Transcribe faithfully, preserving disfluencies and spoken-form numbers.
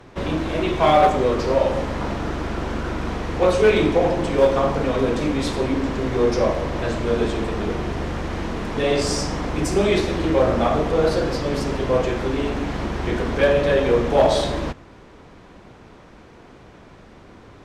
in any part of your job. What's really important to your company or your team is for you to do your job as well as you can do it. There's, it's no use thinking about another person, it's no use thinking about your colleague, your competitor, your boss.